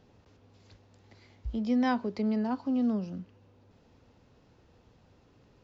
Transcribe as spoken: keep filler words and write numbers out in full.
иди нахуй ты мне нахуй не нужен